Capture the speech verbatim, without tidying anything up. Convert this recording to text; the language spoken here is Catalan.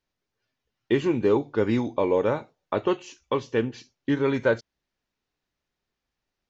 És un Déu que viu alhora a tots els temps i realitats.